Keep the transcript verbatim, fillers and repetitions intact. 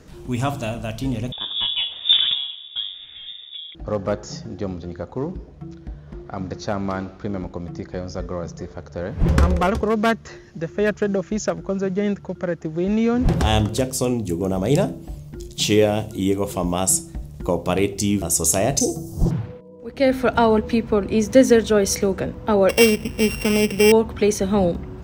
We have the thirteen elections. Robert Ndiom Mutonyikakuru. I'm the chairman, Premium Committee, Kayonza Growers Tea Factory. I'm Baruch Robert, the Fair Trade Officer of Konzo Joint Cooperative Union. I am Jackson Jugona Maina, Chair, Yego Farmers Cooperative Society. We care for our people is Desert Joy slogan. Our aim is to make the workplace a home.